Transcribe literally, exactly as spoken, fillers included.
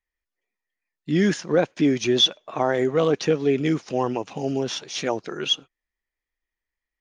Youth refuges are a relatively new form of homeless shelters.